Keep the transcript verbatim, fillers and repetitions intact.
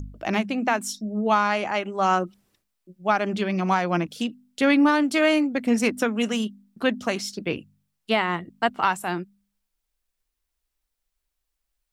And I think that's why I love what I'm doing and why I want to keep doing what I'm doing, because it's a really good place to be. Yeah, that's awesome.